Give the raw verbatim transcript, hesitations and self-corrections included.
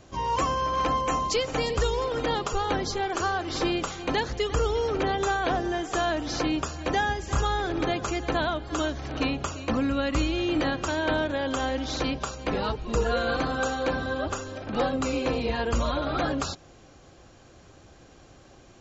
چې سندونه په شرهار شي دښتې غرونه لاله زار شي د اسمان د کتاب مخ کې ګلورینه هره لار شي بیا پوره به مې ارمان